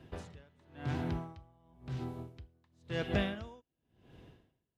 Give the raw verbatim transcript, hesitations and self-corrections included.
Stepping